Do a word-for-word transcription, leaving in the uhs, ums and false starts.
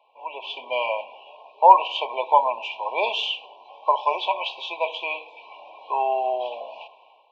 Βούλευση με όλους τους εμπλεκόμενους φορείς, προχωρήσαμε στη σύνταξη του